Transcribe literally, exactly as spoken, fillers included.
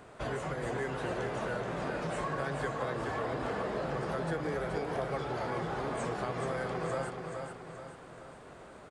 Thanks చెప్పాలని చెప్పాను. మన కల్చర్ని ఈ రకంగా కాపాడుకుంటున్నాం, మన సాంప్రదాయాలు కూడా